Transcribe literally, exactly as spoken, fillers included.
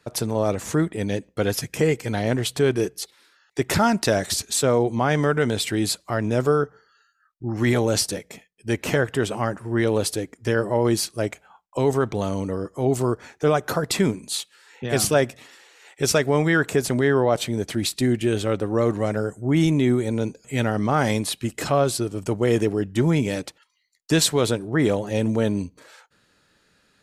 nuts and a lot of fruit in it, but it's a cake. And I understood that the context. So my murder mysteries are never realistic. The characters aren't realistic. They're always like overblown or over, they're like cartoons. Yeah. It's like, it's like when we were kids and we were watching the Three Stooges or the Roadrunner, we knew in, in our minds, because of the way they were doing it, this wasn't real. And when